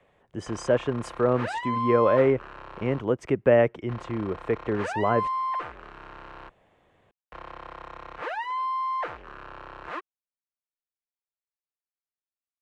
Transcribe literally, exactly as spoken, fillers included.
This is Sessions from Studio A, and let's get back into Victor's live.